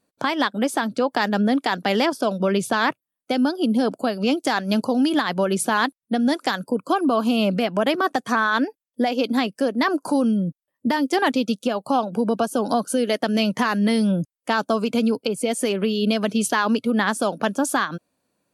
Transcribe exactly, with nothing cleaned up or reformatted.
ภายหลังได้สั่งโจการดำเนินการไปแล้วสองบริษัทแต่เมืองหินเหิบแขวงเวียงจันทน์ยังคงมีหลายบริษัทดำเนินการขุดค้นบ่อแห่แบบบ่ได้มาตรฐานและเฮ็ดให้เกิดน้ำขุ่นดังเจ้าหน้าที่ที่เกี่ยวข้องผู้บ่ประสงค์ออกสื่อและตำแหน่งท่านหนึ่งกล่าวต่อวิทยุเอเชียเสรีในวันที่ยี่สิบมิถุนายนสองพันยี่สิบสาม